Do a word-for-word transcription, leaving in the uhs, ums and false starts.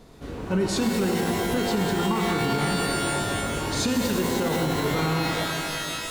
And it simply fits into the motor of the gun, centres itself into the valve,